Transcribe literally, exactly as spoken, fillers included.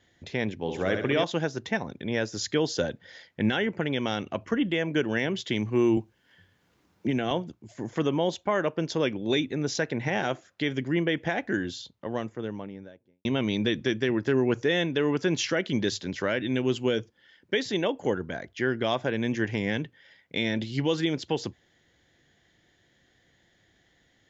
intangibles, right? But he also has the talent and he has the skill set. And now you're putting him on a pretty damn good Rams team who, you know, for, for the most part, up until like late in the second half, gave the Green Bay Packers a run for their money in that game. I mean, they they, they were they were within they were within striking distance, right? And it was with basically no quarterback. Jared Goff had an injured hand, and he wasn't even supposed to